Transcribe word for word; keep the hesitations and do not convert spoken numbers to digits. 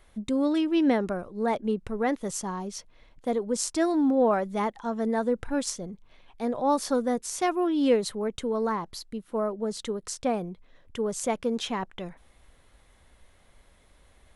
Duly remember, let me parenthesize, that it was still more that of another person, and also that several years were to elapse before it was to extend to a second chapter.